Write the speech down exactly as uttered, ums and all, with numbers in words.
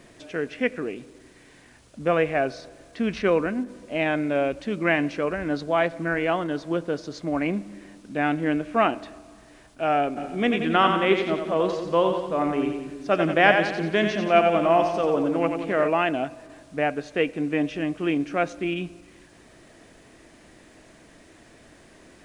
Church, Hickory. Billy has two children and uh, two grandchildren, and his wife, Mary Ellen, is with us this morning down here in the front. Uh, many denominational posts, both on the Southern Baptist Convention level and also in the North Carolina Baptist State Convention, including trustee,